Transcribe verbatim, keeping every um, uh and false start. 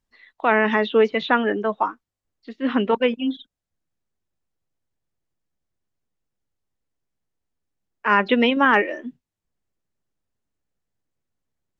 或者还说一些伤人的话，就是很多个因素啊，就没骂人。